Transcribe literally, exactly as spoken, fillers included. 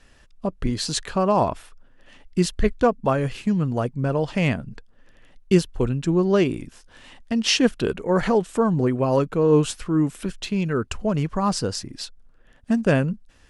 A piece is cut off, is picked up by a human-like metal hand, is put into a lathe, and shifted or held firmly while it goes through fifteen or twenty processes, and then